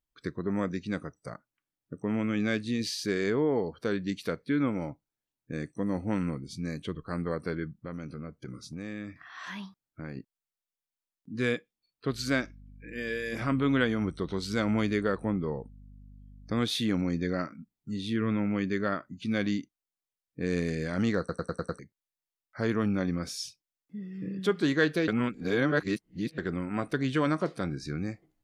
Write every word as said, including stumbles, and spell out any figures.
くて子供ができなかった。子供のいない人生を二人で生きたっていうのも、えー、この本のですね、ちょっと感動を与える場面となってますね。はい。はい。で、突然、えー、半分ぐらい読むと突然思い出が今度、楽しい思い出が、虹色の思い出がいきなり、えー、網がカカカカカって灰色になります。ちょっと意外との、だけど、全く異常はなかったんですよね。